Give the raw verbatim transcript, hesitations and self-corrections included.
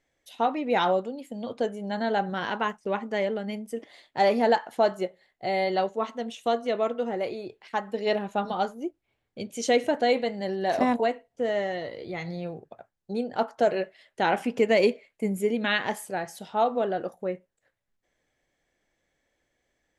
صحابي بيعوّضوني في النقطة دي، إن أنا لمّا أبعت لواحدة يالّا ننزل، ألاقيها لأ فاضية، آآ لو في واحدة مش فاضية برضه هالاقي حد غيرها، فاهمة قصدي؟ أنتِ شايفة طيب إن فعلًا. الأخوات آه، يعني و مين أكتر تعرفي كده إيه، تنزلي معاه أسرع، الصحاب والّا الأخوات؟